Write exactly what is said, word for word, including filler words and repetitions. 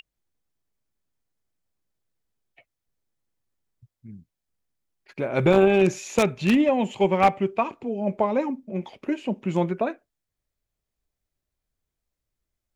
Hmm. C'est clair. Eh ben, si ça te dit, on se reverra plus tard pour en parler en- encore plus, en plus en détail.